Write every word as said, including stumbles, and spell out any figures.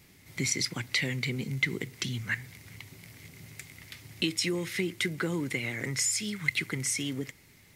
This is what turned him into a demon. It's your fate to go there and see what you can see with